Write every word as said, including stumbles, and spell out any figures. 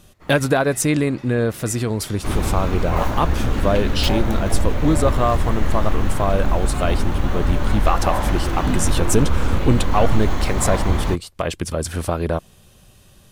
Also der A D A C lehnt eine Versicherungspflicht für Fahrräder ab, weil Schäden als Verursacher von einem Fahrradunfall ausreichend über die Privathaftpflicht abgesichert sind und auch eine Kennzeichnungspflicht beispielsweise für Fahrräder